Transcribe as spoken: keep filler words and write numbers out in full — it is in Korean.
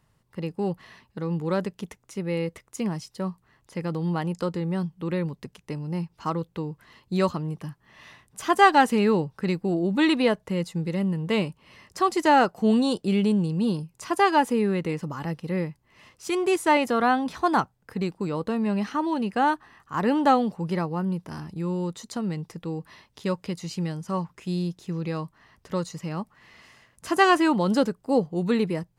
그리고 여러분 몰아듣기 특집의 특징 아시죠? 제가 너무 많이 떠들면 노래를 못 듣기 때문에 바로 또 이어갑니다. 찾아가세요. 그리고 오블리비아테 준비를 했는데 청취자 공이일이 님이 찾아가세요에 대해서 말하기를 신디사이저랑 현악 그리고 여덟 명의 하모니가 아름다운 곡이라고 합니다. 요 추천 멘트도 기억해 주시면서 귀 기울여 들어주세요. 찾아가세요 먼저 듣고 오블리비아테